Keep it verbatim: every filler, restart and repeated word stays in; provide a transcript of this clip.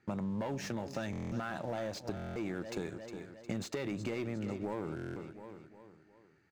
an emotional thing might last a day or two. Instead, he gave him the Word.